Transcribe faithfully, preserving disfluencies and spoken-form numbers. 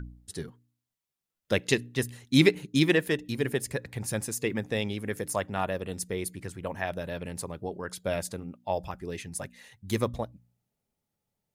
do. Like just, just even even if it even if it's a consensus statement thing, even if it's like not evidence based because we don't have that evidence on like what works best in all populations, like give a plan,